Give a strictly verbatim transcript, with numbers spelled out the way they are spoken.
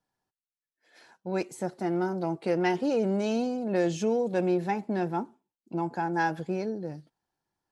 Oui, certainement. Donc, heu, Marie est née le jour de mes vingt-neuf ans, donc en avril.